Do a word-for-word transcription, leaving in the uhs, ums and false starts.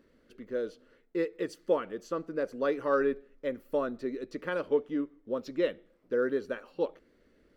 because it, it's fun. It's something that's lighthearted and fun to to kind of hook you. Once again, there it is, that hook.